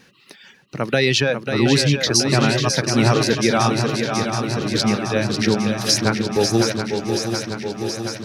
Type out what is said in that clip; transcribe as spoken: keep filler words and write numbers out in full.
Pravda je, že různí křesťané, ta kniha rozebírá, různí lidé můžou mít vztah k Bohu.